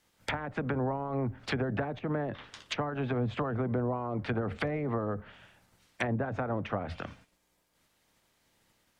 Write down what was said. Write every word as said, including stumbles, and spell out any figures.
Pats have been wrong to their detriment. Chargers have historically been wrong to their favor, and that's I don't trust them.